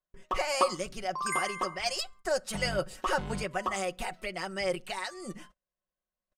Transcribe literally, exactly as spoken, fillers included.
है, लेकिन अब की बारी तो मेरी। तो चलो, अब मुझे बनना है कैप्टन अमेरिका।